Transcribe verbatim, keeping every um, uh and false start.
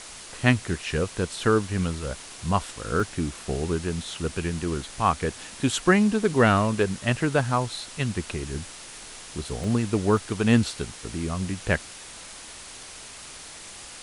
handkerchief that served him as a muffler, to fold it and slip it into his pocket, to spring to the ground and enter the house indicated, was only the work of an instant for the young detective.